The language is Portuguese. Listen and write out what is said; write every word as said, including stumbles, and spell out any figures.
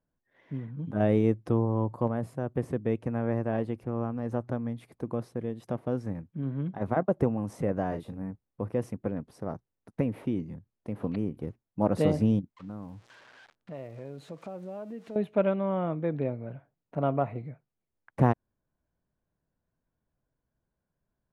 Uhum. Daí tu começa a perceber que na verdade aquilo lá não é exatamente o que tu gostaria de estar fazendo. Uhum. Aí vai bater uma ansiedade, né? Porque assim, por exemplo, sei lá, tu tem filho, tem família, mora Tem. sozinho, não. É, eu sou casado e tô esperando uma bebê agora. Tá na barriga.